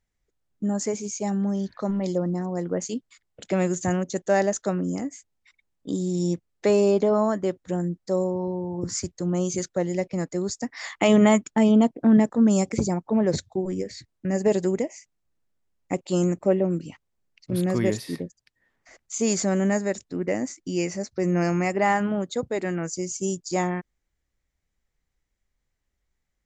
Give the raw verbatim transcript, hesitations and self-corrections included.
No sé si sea muy comelona o algo así, porque me gustan mucho todas las comidas. Y, pero de pronto, si tú me dices cuál es la que no te gusta, hay una, hay una, una comida que se llama como los cuyos, unas verduras aquí en Colombia. Son Los unas cuyos. verduras. Sí, son unas verduras y esas pues no me agradan mucho, pero no sé si ya